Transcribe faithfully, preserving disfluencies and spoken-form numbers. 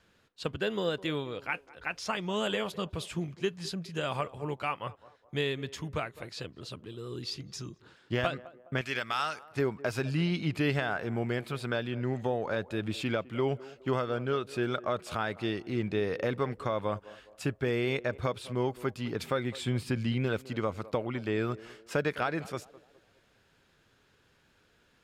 Så på den måde er det jo ret, ret sej måde at lave sådan noget posthumt. Lidt ligesom de der hologrammer med, med Tupac for eksempel, som blev lavet i sin tid. Ja, But, men det er da meget... Det er jo altså lige i det her momentum, som er lige nu, hvor at uh, Vigil Abloh jo har været nødt til at trække en uh, albumcover tilbage af Pop Smoke, fordi at folk ikke synes det lignede, eller fordi det var for dårligt lavet. Så er det ret interessant.